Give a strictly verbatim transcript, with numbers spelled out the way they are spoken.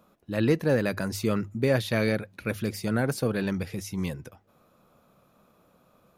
La letra de la canción ve a Jagger reflexionar sobre el envejecimiento.